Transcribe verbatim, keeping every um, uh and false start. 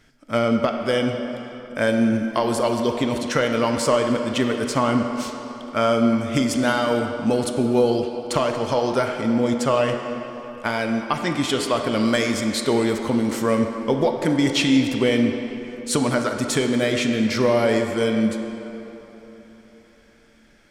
um, back then, and I was I was lucky enough to train alongside him at the gym at the time. Um, he's now multiple world title holder in Muay Thai, and I think it's just like an amazing story of coming from of what can be achieved when someone has that determination and drive and